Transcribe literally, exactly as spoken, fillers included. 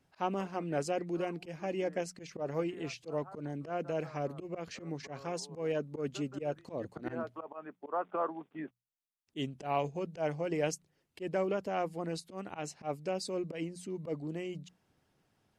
همه هم نظر بودند که هر یک از کشورهای اشتراک کننده در هر دو بخش مشخص باید با جدیت کار کنند. این تعهد در حالی است که دولت افغانستان از هفده سال به این سو به گونه